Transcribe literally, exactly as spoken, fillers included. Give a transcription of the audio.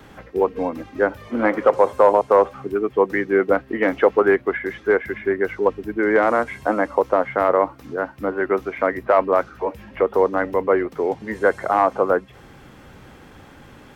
fordulni. Ugye mindenki tapasztalhatta azt, hogy az utóbbi időben igen csapadékos és szélsőséges volt az időjárás. Ennek hatására ugye mezőgazdasági táblákba, csatornákba bejutó vizek által egy